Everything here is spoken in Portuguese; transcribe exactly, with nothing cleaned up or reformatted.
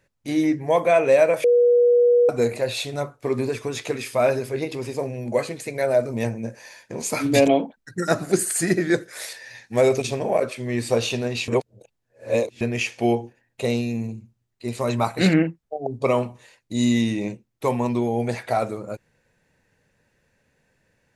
E mó galera f***da que a China produz as coisas que eles fazem. Eu falei, gente, vocês são, gostam de ser enganados mesmo, né? Eu não sabia, Não é não? não é possível. Mas eu tô achando ótimo isso. A China encheu, é, querendo expor quem, quem são as marcas que Uhum. compram e tomando o mercado.